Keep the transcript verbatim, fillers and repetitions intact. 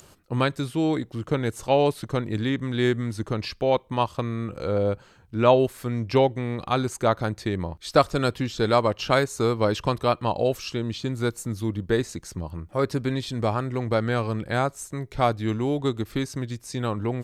und meinte so, sie können jetzt raus, sie können ihr Leben leben, sie können Sport machen, äh, laufen, joggen, alles gar kein Thema. Ich dachte natürlich, der labert Scheiße, weil ich konnte gerade mal aufstehen, mich hinsetzen, so die Basics machen. Heute bin ich in Behandlung bei mehreren Ärzten, Kardiologe, Gefäßmediziner und Lungen.